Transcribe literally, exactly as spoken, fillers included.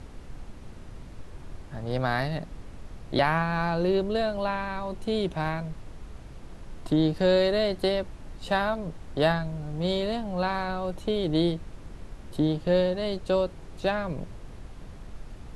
อันนี้ไหมเนี่ยอย่าลืมเรื่องราวที่ผ่านที่เคยได้เจ็บช้ำยังมีเรื่องราวที่ดีที่เคยได้จดจำ